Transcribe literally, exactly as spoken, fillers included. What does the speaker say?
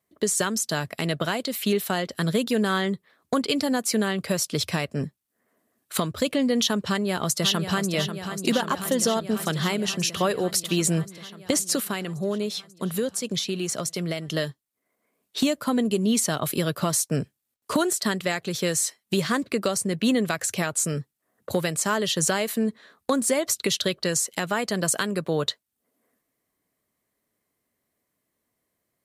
bis Samstag eine breite Vielfalt an regionalen und internationalen Köstlichkeiten. Vom prickelnden Champagner aus der Champagne, über Apfelsorten von heimischen Streuobstwiesen bis zu feinem Honig und würzigen Chilis aus dem Ländle. Hier kommen Genießer auf ihre Kosten. Kunsthandwerkliches wie handgegossene Bienenwachskerzen, provenzalische Seifen und selbstgestricktes erweitern das Angebot.